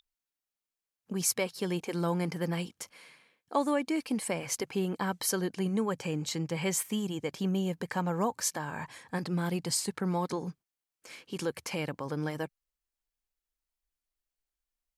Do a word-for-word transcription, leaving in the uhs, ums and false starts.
We speculated long into the night, although I do confess to paying absolutely no attention to his theory that he may have become a rock star and married a supermodel. He'd look terrible in leather.